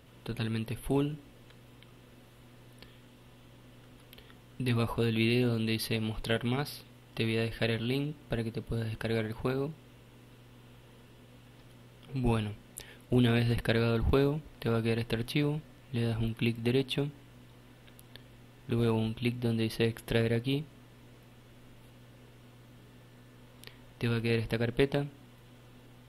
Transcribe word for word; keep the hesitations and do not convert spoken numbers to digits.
totalmente full. Debajo del video donde dice mostrar más, te voy a dejar el link para que te puedas descargar el juego. Bueno, una vez descargado el juego, te va a quedar este archivo, le das un clic derecho, luego un clic donde dice extraer aquí, te va a quedar esta carpeta,